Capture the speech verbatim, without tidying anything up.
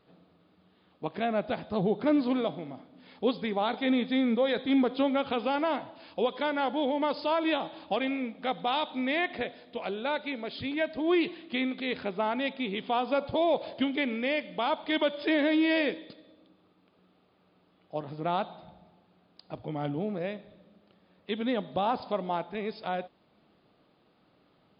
वकाना तहतहु कंजुल लहुमा, उस दीवार के नीचे इन दो यतीम बच्चों का खजाना। वकाना अबूहुमा सालिया, और इनका बाप नेक है। तो अल्लाह की मशीयत हुई कि इनके खजाने की हिफाजत हो, क्योंकि नेक बाप के बच्चे हैं ये। और हजरात, आपको मालूम है, इब्ने अब्बास फरमाते हैं इस आयत